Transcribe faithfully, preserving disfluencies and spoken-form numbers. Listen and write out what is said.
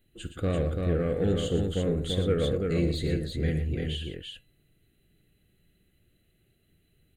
to Kala there are also found several Asian menhirs.